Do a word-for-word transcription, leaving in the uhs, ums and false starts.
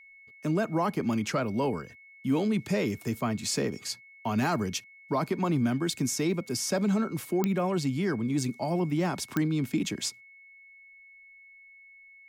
And let Rocket Money try to lower it. You only pay if they find you savings. On average, Rocket Money members can save up to seven hundred forty dollars a year when using all of the app's premium features.